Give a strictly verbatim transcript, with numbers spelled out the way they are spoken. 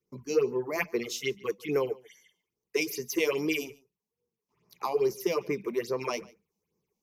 I'm good with rapping and shit, but you know, they should tell me, I always tell people this, I'm like,